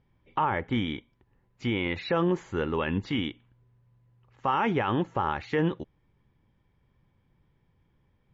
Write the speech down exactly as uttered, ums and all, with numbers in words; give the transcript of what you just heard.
二弟仅生死轮际，法养法身。